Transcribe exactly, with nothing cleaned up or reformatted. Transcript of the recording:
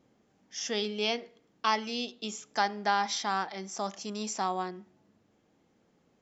Shui Lan Ali Iskandar Shah and Surtini Sarwan